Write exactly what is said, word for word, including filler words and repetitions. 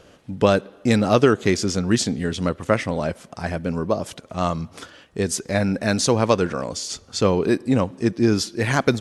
But in other cases in recent years in my professional life, I have been rebuffed. Um, it's and and so have other journalists. So it you know it is it happens